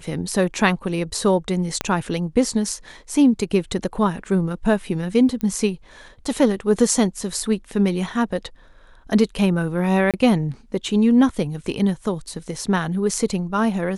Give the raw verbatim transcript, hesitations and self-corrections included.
him, so tranquilly absorbed in this trifling business, seemed to give to the quiet room a perfume of intimacy, to fill it with a sense of sweet familiar habit, and it came over her again that she knew nothing of the inner thoughts of this man who was sitting by her